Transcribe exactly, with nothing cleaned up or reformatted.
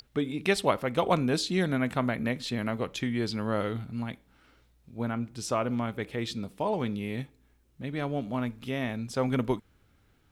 But guess what? If I got one this year and then I come back next year and I've got two years in a row, I'm like, when I'm deciding my vacation the following year, maybe I want one again. So I'm going to book.